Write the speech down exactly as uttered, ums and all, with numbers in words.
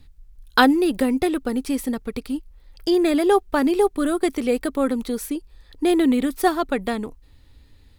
అన్ని గంటలు పనిచేసినప్పటికీ, ఈ నెలలో పనిలో పురోగతి లేకపోవడం చూసి నేను నిరుత్సాహపడ్డాను.